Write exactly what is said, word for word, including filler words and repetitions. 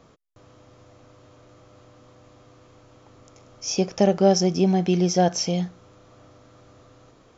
сектор газа демобилизация